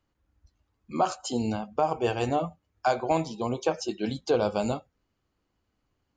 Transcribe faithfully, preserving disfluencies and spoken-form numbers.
Martín Barberena a grandi dans le quartier de Little Havana.